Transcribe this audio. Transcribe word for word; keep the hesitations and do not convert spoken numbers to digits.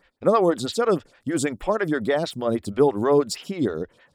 In other words, instead of using part of your gas money to build roads here